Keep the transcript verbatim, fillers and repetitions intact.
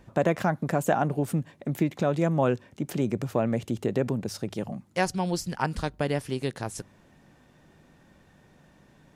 Bei der Krankenkasse anrufen, empfiehlt Claudia Moll, die Pflegebevollmächtigte der Bundesregierung. Erstmal muss ein Antrag bei der Pflegekasse